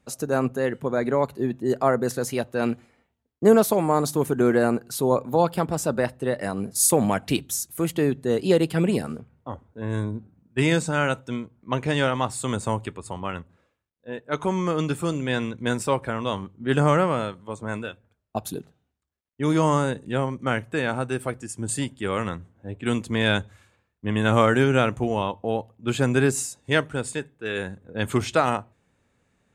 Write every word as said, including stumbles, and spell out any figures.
studenter på väg rakt ut i arbetslösheten. Nu när sommaren står för dörren, så vad kan passa bättre än sommartips? Först ut, eh, Erik Hamrén. Ja, eh, det är ju så här att um, man kan göra massor med saker på sommaren. Eh, jag kom underfund med en, med en sak häromdagen. Vill du höra vad, vad som hände? Absolut. Jo, jag, jag märkte, jag hade faktiskt musik i öronen. Jag gick runt med, med mina hörlurar på, och då kändes helt plötsligt eh, den första